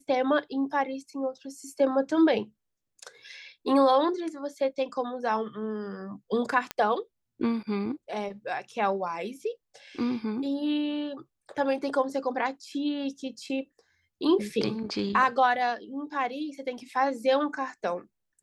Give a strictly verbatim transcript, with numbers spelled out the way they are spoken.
sistema, em Paris tem outro sistema também. Em Londres, você tem como usar um, um cartão, uhum. é, que é o Wise, uhum. e também tem como você comprar ticket, enfim. Entendi. Agora, em Paris, você tem que fazer um cartão.